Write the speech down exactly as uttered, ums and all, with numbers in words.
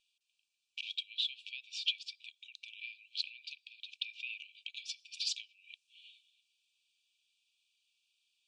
It also further suggested that Cortarayan was not in part of Tatheiro because of this discovery.